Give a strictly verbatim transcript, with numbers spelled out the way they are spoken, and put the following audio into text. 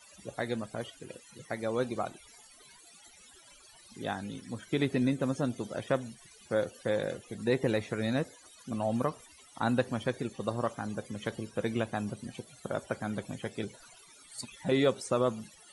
دي حاجة ما فيهاش كلام، دي حاجة واجب عليك. يعني مشكلة ان انت مثلا تبقى شاب في, في, في بداية العشرينات من عمرك، عندك مشاكل في ظهرك، عندك مشاكل في رجلك، عندك مشاكل في رقبتك، عندك مشاكل صحية بسبب